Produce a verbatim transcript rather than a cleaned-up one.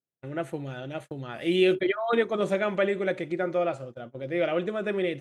Una fumada, una fumada. Y lo que yo odio cuando sacan películas que quitan todas las otras, porque te digo, la última Terminator